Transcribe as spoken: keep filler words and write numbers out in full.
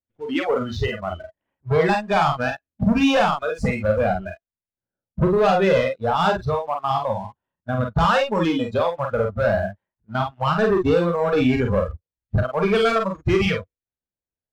கூடிய ஒரு விஷயம் அல்ல, விளங்காம புரியாமல் செய்வது அல்ல. பொதுவாவே யார் ஜெபம் பண்ணாலும் நம்ம தாய்மொழியில ஜெபம் பண்றப்ப நம் மனது தேவனோட ஈடுபடும். சில மொழிகள்லாம் நமக்கு தெரியும்,